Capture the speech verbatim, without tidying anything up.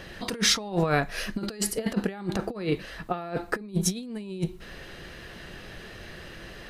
трэшовая. Ну, то есть это прям такой э, комедийный...